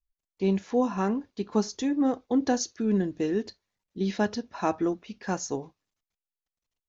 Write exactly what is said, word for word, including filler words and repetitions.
Den Vorhang, die Kostüme und das Bühnenbild lieferte Pablo Picasso.